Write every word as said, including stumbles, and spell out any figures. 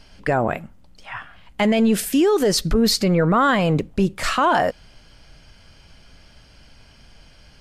going. Yeah. And then you feel this boost in your mind because